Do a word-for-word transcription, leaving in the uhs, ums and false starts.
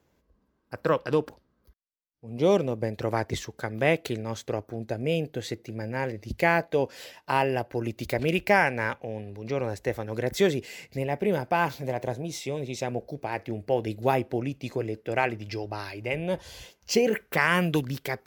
A, tro- a dopo. Buongiorno, ben trovati su Comeback, il nostro appuntamento settimanale dedicato alla politica americana. Un buongiorno da Stefano Graziosi. Nella prima parte della trasmissione ci siamo occupati un po' dei guai politico-elettorali di Joe Biden, cercando di capire